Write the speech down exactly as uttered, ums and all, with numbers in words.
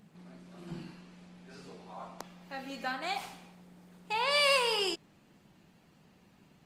This is so hot. Have you done it? Hey!